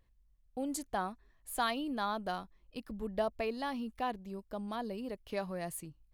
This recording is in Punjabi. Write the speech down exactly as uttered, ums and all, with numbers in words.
ਉਂਜ ਤਾਂ ਸਾਈਂ ਨਾਂ ਦਾ ਇਕ ਬੁੱਢਾ ਪਹਿਲਾਂ ਹੀ ਘਰ ਦਿਓ ਕੰਮਾਂ ਲਈ ਰੱਖਿਆ ਹੋਇਆ ਸੀ.